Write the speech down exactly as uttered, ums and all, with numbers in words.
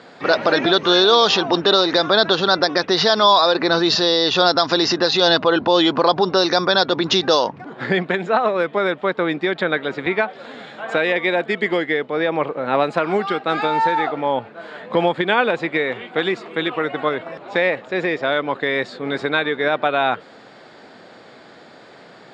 Para, para el piloto de Dodge, el puntero del campeonato, Jonathan Castellano. A ver qué nos dice Jonathan. Felicitaciones por el podio y por la punta del campeonato, Pinchito. Impensado, después del puesto veintiocho en la clasifica. Sabía que era típico y que podíamos avanzar mucho, tanto en serie como, como final. Así que feliz, feliz por este podio. Sí, sí, sí, sabemos que es un escenario que da para...